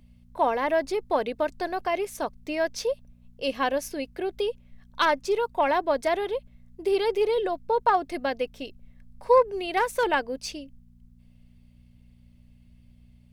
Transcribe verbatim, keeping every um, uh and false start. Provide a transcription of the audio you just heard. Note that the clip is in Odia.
କଳାର ଯେ ପରିବର୍ତ୍ତନକାରୀ ଶକ୍ତି ଅଛି, ଏହାର ସ୍ୱୀକୃତି ଆଜିର କଳା ବଜାରରେ ଧୀରେ ଧୀରେ ଲୋପ ପାଉଥିବା ଦେଖି ଖୁବ୍ ନିରାଶ ଲାଗୁଛି।